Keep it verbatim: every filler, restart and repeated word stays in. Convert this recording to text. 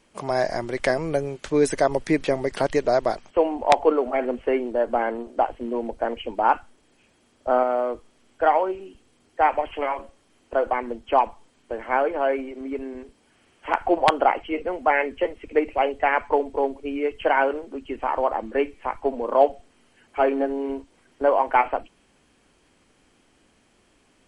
ខ្មែរអាមេរិកនឹងធ្វើសកម្មភាពយ៉ាងម៉េចខ្លះទៀតដែរបាទសូមអរគុណលោកម៉ែនសំសេងដែលបានដាក់សំណួរមកកាន់ខ្ញុំបាទអឺក្រោយការបោះឆ្នោតត្រូវបានបញ្ចប់ទៅហើយហើយមានសហគមន៍អន្តរជាតិនឹងបានចេញសេចក្តីថ្លែងការណ៍ព្រមព្រំគ្នាច្រើនដូចជាសហរដ្ឋអាមេរិកសហគមន៍អឺរ៉ុបហើយនឹងនៅអង្គការសហ